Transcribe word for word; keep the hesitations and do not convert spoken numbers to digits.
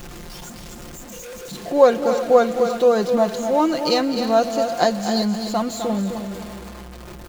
Сколько, сколько стоит смартфон эм двадцать один Samsung?